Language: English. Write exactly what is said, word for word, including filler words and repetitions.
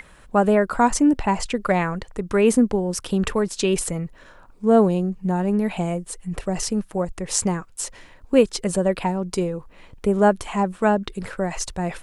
While they were crossing the pasture ground, the brazen bulls came towards Jason, lowing, nodding their heads, and thrusting forth their snouts, which, as other cattle do, they loved to have rubbed and caressed by a